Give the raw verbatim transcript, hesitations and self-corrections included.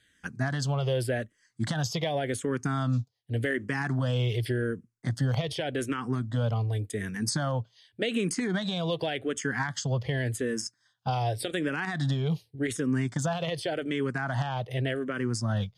That is one of those that you kind of stick out like a sore thumb in a very bad way if your if your headshot does not look good on LinkedIn. And so making two, making it look like what your actual appearance is, uh, something that I had to do recently because I had a headshot of me without a hat and everybody was like,